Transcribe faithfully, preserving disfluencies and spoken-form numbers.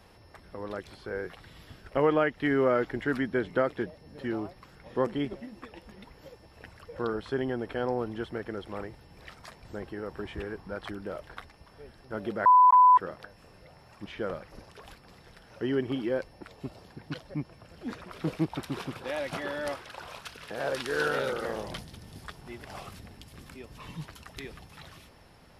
I would like to say, I would like to uh, contribute this duck to, to Brookie for sitting in the kennel and just making us money. Thank you, I appreciate it. That's your duck. Now get back to the truck and shut up. Are you in heat yet? Atta girl. Atta girl. Heel. Heel.